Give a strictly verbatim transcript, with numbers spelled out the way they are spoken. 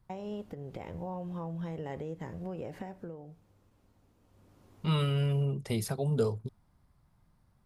cái tình trạng của ông không, hay là đi thẳng vô giải pháp luôn? Ừm, thì sao cũng được.